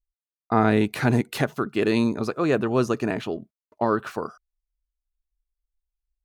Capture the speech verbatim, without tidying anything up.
I kind of kept forgetting. I was like, "Oh yeah, there was like an actual arc for